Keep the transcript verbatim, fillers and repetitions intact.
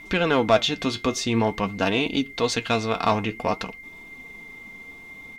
Спиране обаче този път си има оправдание и то се казва Audi Quattro.